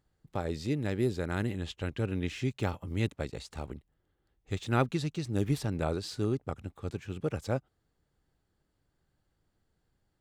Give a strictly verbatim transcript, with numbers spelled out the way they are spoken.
پَزِ نَوِ زنانہٕ انسٹرکٹر نِش کیٛاہ وۄمید پَزِ اسہِ تھاوٕنۍ؟ ہیٚچھناو کس أکس نٔوس اندازس سۭتۍ پکنہٕ خٲطرٕ چھس بہٕ رژھاہ ۔